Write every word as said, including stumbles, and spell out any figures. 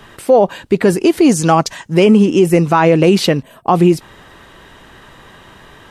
for, because if he's not, then he is in violation of his